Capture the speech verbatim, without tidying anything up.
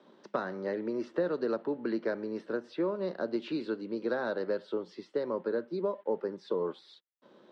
Spagna, il Ministero della Pubblica Amministrazione ha deciso di migrare verso un sistema operativo open source.